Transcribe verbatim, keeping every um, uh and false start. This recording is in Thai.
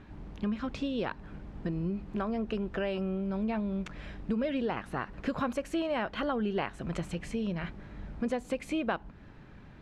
ยังไม่เข้าที่อ่ะเหมือนน้องยังเกรงๆน้องยังดูไม่รีแลกซ์อะคือความเซ็กซี่เนี่ยถ้าเรารีแลกซ์มันจะเซ็กซี่นะมันจะเซ็กซี่แบบ